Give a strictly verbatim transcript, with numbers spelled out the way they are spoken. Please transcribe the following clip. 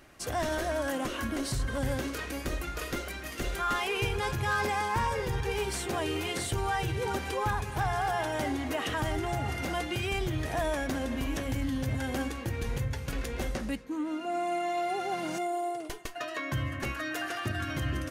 شارح بشغل عينك على قلبي شوي شوي وتوقع قلبي حنون ما بيلقى ما بيلقى بتموت